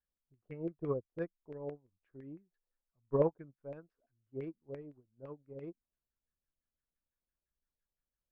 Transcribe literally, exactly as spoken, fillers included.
He came to a thick grove of trees, a broken fence, a gateway with no gate,